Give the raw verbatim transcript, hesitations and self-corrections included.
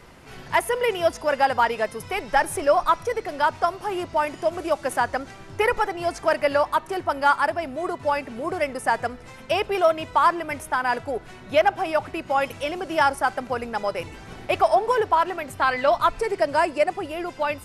Assembly నియోజకవర్గాల వారీగా చూస్తే దర్శిలో అత్యధికంగా తొంభై పాయింట్ తొమ్మిది ఒక్క శాతం, తిరుపతి నియోజకవర్గంలో అత్యల్పంగా అరవై మూడు పాయింట్ మూడు రెండు శాతం, ఏపీలోని పార్లమెంట్ స్థానాలకు ఎనభై ఒకటి పాయింట్ ఎనిమిది ఆరు శాతం పోలింగ్ నమోదైంది. ఇక ఒంగోలు పార్లమెంట్ స్థానంలో అత్యధికంగా ఎనభై ఏడు పాయింట్